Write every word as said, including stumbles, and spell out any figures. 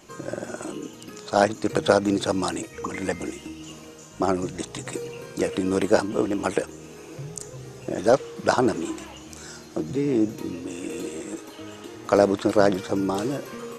සාහිත්‍ය ප්‍රසාදිනි සම්මානය මට ලැබුණේ මහනුවර දිස්ත්‍රික්කේ. යටින් නෝරික හම්බ වුණේ මට දහනවයේ. ඒ කලාබුත් රාජ්‍ය සම්මාන